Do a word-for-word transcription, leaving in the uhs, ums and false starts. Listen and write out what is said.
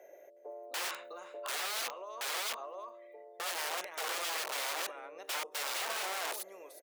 Lah, lah, halo, halo. Ini banget. Mau nyus.